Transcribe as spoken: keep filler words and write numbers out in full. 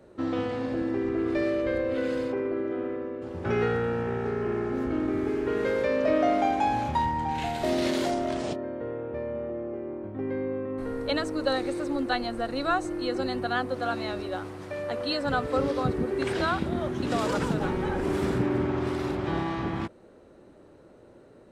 He nascut en aquestes muntanyes de Ribes i és on he entrenat tota la meva vida. Aquí és on em formo com a esportista i com a persona.